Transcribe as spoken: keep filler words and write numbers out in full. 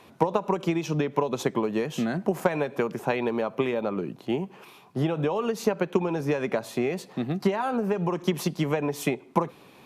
Πρώτα προκυρήσονται οι πρώτες εκλογές, ναι. που φαίνεται ότι θα είναι με απλή αναλογική. Γίνονται όλες οι απαιτούμενες διαδικασίες mm-hmm. και αν δεν προκύψει κυβέρνηση, προκύψει